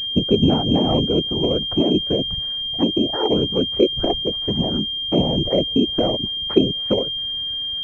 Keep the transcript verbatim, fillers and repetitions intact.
He could not now go toward Tantric, and the hours were too precious to him, and, as he felt, too short.